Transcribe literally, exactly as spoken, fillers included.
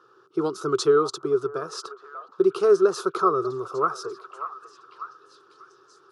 He wants the materials to be of the best, but he cares less for colour than the thoracic.